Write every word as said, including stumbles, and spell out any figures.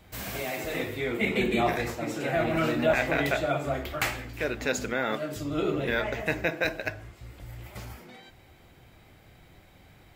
Yeah, I said a few in the office. I said I had one on the desk for each. I was like, perfect. Got to test them out. Absolutely. Yeah.